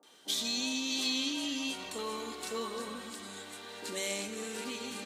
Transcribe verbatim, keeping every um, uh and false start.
人と巡り